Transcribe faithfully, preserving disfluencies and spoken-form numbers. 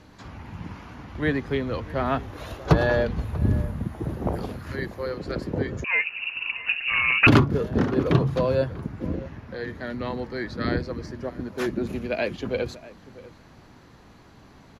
Really clean little car. Um, move for you, so that's the boot. Little look for you. Uh, your kind of normal boot size. Obviously, dropping the boot does give you that extra bit of.